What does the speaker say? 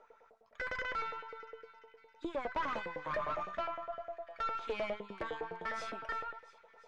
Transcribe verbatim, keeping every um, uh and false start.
夜半来，天明去。